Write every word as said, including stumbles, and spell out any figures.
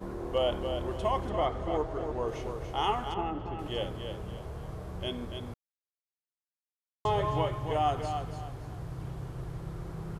But, but we're talking about corporate worship, our time together, and, and like what God's